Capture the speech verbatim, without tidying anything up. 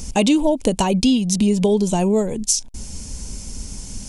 I do hope that thy deeds be as bold as thy words.